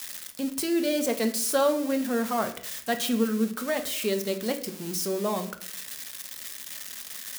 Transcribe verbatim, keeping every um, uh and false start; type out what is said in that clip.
In two days I can so win her heart that she will regret she has neglected me so long.